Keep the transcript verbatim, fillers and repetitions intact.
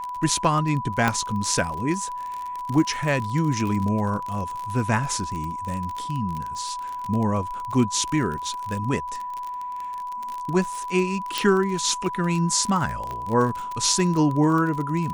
responding to Bascom's sallies, which had usually more of vivacity than keenness, more of good spirits than wit. With a curious flickering smile or a single word of agreement,